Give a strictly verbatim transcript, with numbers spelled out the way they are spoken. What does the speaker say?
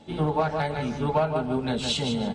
သူတို့ဘာတိုင်းပြည်သူတို့ဘာလူမျိုးနဲ့ရှင်ရင်